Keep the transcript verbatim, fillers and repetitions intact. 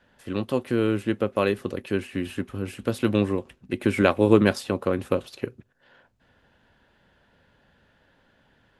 Ça fait longtemps que je lui ai pas parlé, il faudrait que je lui, je lui- je lui passe le bonjour et que je la re-remercie encore une fois parce que